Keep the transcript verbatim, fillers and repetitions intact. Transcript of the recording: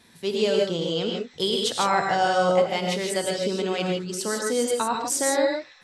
video game, H R O Adventures of a Humanoid Resources Officer.